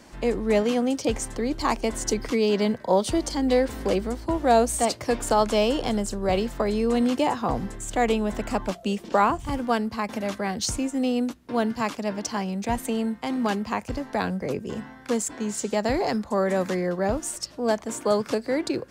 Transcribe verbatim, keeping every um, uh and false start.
It really only takes three packets to create an ultra tender, flavorful roast that cooks all day and is ready for you when you get home. Starting with a cup of beef broth, add one packet of ranch seasoning, one packet of Italian dressing, and one packet of brown gravy. Whisk these together and pour it over your roast. Let the slow cooker do